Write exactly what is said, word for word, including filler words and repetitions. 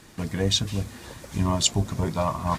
aggressively. You know, I spoke about that